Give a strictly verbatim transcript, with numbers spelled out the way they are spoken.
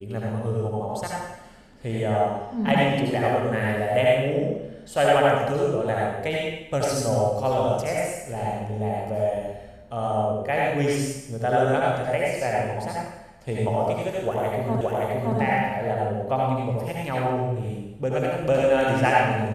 là mọi người một màu sắc. Thì uh, i đê chủ đạo lần này là đang muốn xoay quanh một thứ gọi là cái personal color test, là là về uh, cái quiz người ta lên đó người ta test ra màu sắc. Thì mỗi cái kết quả của kết quả của người ta lại là một con nhân vật khác nhau. Thì bên bên bên uh, design